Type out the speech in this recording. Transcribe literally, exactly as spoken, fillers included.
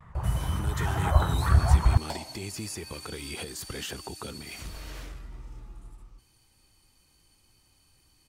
न जाने कौन कौन सी बीमारी तेजी से पक रही है इस प्रेशर कुकर में।